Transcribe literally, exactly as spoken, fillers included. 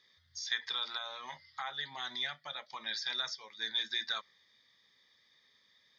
se trasladó a Alemania para ponerse a las órdenes de Daud.